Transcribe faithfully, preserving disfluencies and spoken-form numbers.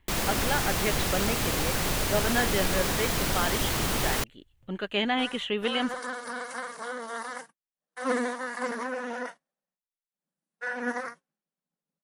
अगला अध्यक्ष बनने के लिए गवर्नर जनरल से सिफारिश की जाएगी। उनका कहना है कि श्री विलियम्स